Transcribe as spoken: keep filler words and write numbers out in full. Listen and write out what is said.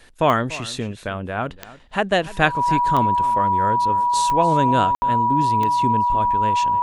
Farm, she soon found out, had that faculty common to farmyards of swallowing up and losing its human population.